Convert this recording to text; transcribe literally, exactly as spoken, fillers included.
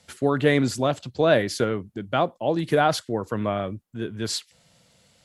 four games left to play. So about all you could ask for from uh, th- this